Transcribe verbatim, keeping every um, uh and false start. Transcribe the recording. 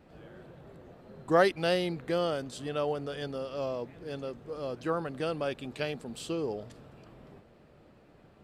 great named guns, you know, in the in the uh, in the uh, German gun making came from Sewell.